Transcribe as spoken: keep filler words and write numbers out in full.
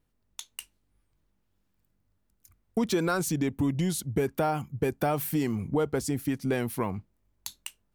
uche nancy dey produce beta beta film wey person fit learn from.